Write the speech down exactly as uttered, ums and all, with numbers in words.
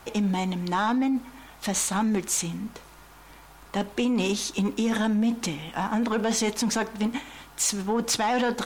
in meinem Namen versammelt sind, da bin ich in ihrer Mitte. Eine andere Übersetzung sagt, wenn wo zwei oder